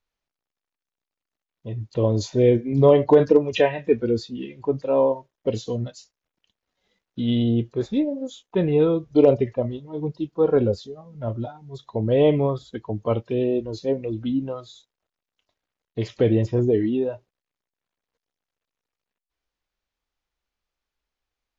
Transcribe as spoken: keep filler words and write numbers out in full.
Entonces, no encuentro mucha gente, pero sí he encontrado personas. Y pues sí, hemos tenido durante el camino algún tipo de relación, hablamos, comemos, se comparte, no sé, unos vinos, experiencias de vida.